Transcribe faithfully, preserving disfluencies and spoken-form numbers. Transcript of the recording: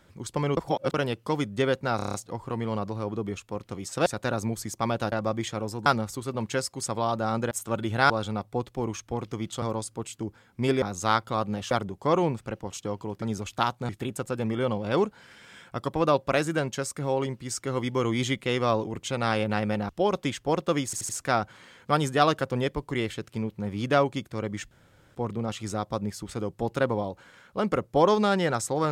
Už spomenúť ochorenie covid devätnásť ochromilo na dlhé obdobie športový svet. Sa teraz musí spamätať aj Babiša rozhodnúť. V susednom Česku sa vláda Andreja Tvrdý hrá, že na podporu športového rozpočtu milión základné šardu korún v prepočte okolo tení zo štátnych tridsaťsedem miliónov eur. Ako povedal prezident Českého olympijského výboru Jiří Kejval, určená je najmä na športy, športový siska. No ani zďaleka to nepokrie všetky nutné výdavky, ktoré by športu našich západných susedov potreboval. Len pre porovnanie na Slovensku